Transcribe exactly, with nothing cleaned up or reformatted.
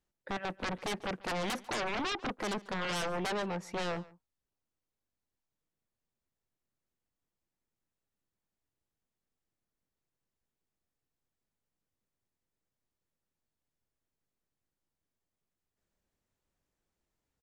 ¿Pero por qué? ¿Porque no les cobró o porque les cobraba demasiado?